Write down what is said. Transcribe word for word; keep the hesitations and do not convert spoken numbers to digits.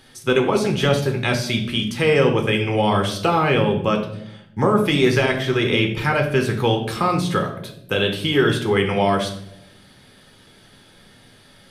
So that it wasn't just an S C P tale with a noir style, but Murphy is actually a pataphysical construct that adheres to a noir style.